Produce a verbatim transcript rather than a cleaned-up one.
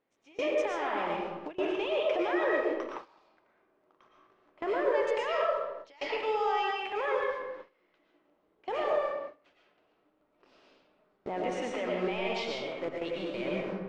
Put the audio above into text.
It's time! What do you think? Come on! Come on, let's go! Jackie boy, come on! Come on! Now this is their mansion that they eat in.